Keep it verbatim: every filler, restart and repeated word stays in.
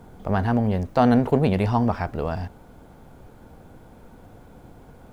ประมาณห้าโมงเย็นตอนนั้นคุณผู้หญิงอยู่ที่ห้องป่ะครับหรือว่า